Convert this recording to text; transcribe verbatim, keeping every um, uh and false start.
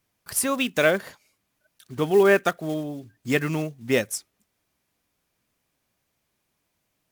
Akciový trh dovoluje takovou jednu věc.